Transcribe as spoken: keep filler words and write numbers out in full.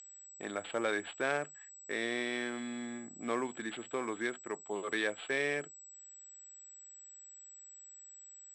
en la sala de estar. Em, no lo utilizas todos los días, pero podría ser.